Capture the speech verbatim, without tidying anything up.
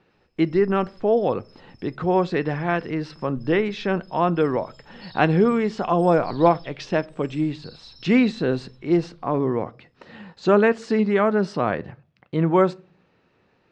It did not fall because it had its foundation on the rock. And who is our rock except for Jesus? Jesus is our rock. So let's see the other side. In verse